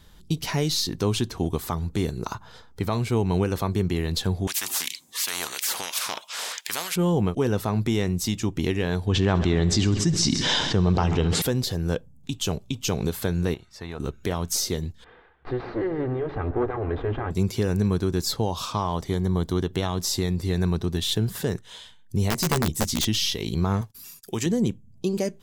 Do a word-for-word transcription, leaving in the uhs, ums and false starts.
一开始都是图个方便啦，比方说我们为了方便别人称呼自己，所以有了绰号。比方说我们为了方便记住别人，或是让别人记住自己，所以我们把人分成了一种一种的分类，所以有了标签。只是你有想过，当我们身上已经贴了那么多的绰号，贴了那么多的标签，贴了那么多的身份，你还记得你自己是谁吗？我觉得你应该